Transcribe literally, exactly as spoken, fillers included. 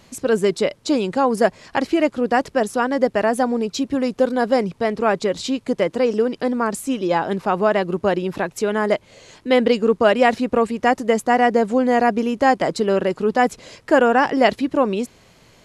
paisprezece. Cei în cauză ar fi recrutat persoane de pe raza municipiului Târnăveni pentru a cerși câte trei luni în Marsilia în favoarea grupării infracționale. Membrii grupării ar fi profitat de starea de vulnerabilitate a celor recrutați, cărora le-ar fi promis